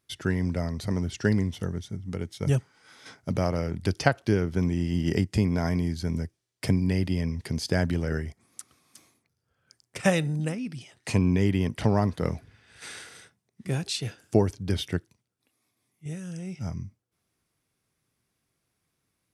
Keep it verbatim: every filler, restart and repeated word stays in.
streamed on some of the streaming services, but it's a, yeah. about a detective in the eighteen nineties in the Canadian constabulary. Canadian? Canadian, Toronto. Gotcha. Fourth District. Yeah. Eh? Um,